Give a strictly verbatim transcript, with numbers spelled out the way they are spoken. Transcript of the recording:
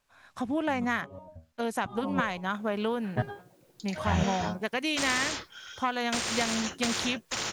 เขาพูดอะไรน่ะเออศัพท์รุ่นใหม่เนาะวัยรุ่นมีความงงแต่ก็ดีนะพอเรายังยังยังคีป